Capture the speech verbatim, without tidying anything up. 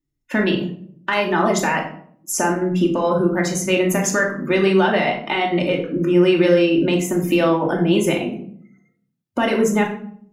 For me, I acknowledge that some people who participate in sex work really love it, and it really, really makes them feel amazing. But it was never